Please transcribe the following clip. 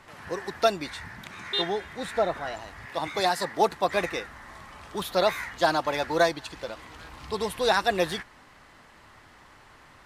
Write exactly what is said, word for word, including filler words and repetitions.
और उत्तन बीच, तो वो उस तरफ आया है, तो हमको यहाँ से बोट पकड़ के उस तरफ जाना पड़ेगा, गोराई बीच की तरफ। तो दोस्तों यहाँ का नज़दीक